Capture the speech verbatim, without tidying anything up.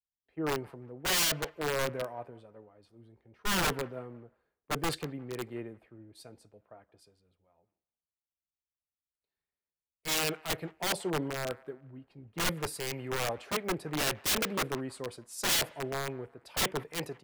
peering from the web, or their authors otherwise losing control over them, but this can be mitigated through sensible practices as well. And I can also remark that we can give the same U R L treatment to the identity of the resource itself along with the type of entity